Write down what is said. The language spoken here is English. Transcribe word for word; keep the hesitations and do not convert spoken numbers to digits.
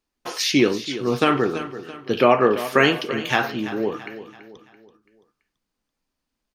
Shields, Northumberland, the daughter of Frank and Cathy Ward.